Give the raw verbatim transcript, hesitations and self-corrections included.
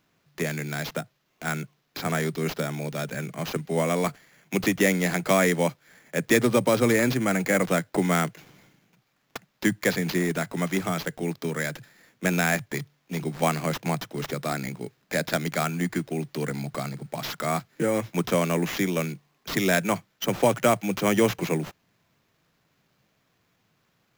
tiennyt näistä N-sanajutuista ja muuta, että en ole sen puolella. Mutta sit jengihän kaivo. Et tietyllä tapaa se oli ensimmäinen kerta, kun mä tykkäsin siitä, kun mä vihaan sitä kulttuuria, että mennään etsiä niinku vanhoista matskuista jotain, niinku, tiedätkö, mikä on nykykulttuurin mukaan niinku paskaa. Mutta se on ollut silloin silleen, että no, se on fucked up, mutta se on joskus ollut